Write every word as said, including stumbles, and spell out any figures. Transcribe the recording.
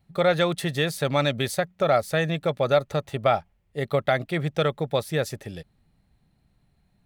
ଅନୁମାନ କରାଯାଉଛି ଯେ ସେମାନେ ବିଷାକ୍ତ ରାସାୟନିକ ପଦାର୍ଥ ଥିବା ଏକ ଟାଙ୍କି ଭିତରକୁ ପଶିଆସିଥିଲେ ।